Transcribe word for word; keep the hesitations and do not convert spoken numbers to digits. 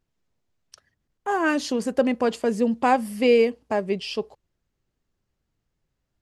Acho, você também pode fazer um pavê, pavê de chocolate.